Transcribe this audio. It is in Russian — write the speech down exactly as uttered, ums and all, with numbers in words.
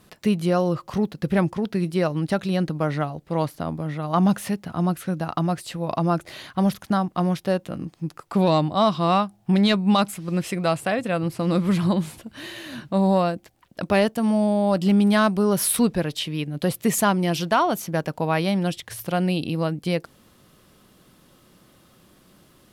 Ты делал их круто, ты прям круто их делал. Ну, тебя клиент обожал, просто обожал. А Макс это? А Макс когда? А Макс чего? А Макс? А может, к нам? А может, это? К вам? Ага. Мне Макса бы навсегда оставить рядом со мной, пожалуйста. Вот. Поэтому для меня было супер очевидно. То есть ты сам не ожидал от себя такого, а я немножечко со стороны и владея